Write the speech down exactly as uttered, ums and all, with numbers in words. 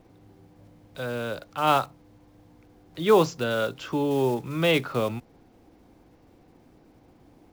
uh, are used to make